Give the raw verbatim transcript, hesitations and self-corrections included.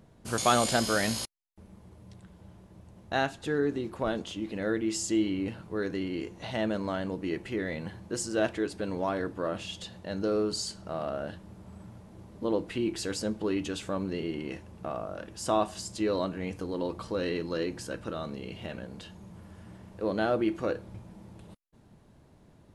for final tempering. After the quench, you can already see where the Hammond line will be appearing. This is after it's been wire brushed, and those uh, little peaks are simply just from the uh, soft steel underneath the little clay legs I put on the Hammond. It will now be put